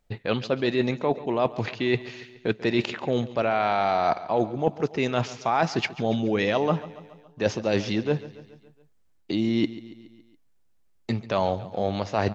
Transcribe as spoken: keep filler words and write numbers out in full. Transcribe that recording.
Eu não saberia nem calcular porque eu teria que comprar alguma proteína fácil, tipo uma moela dessa da vida. E então, ou uma sardinha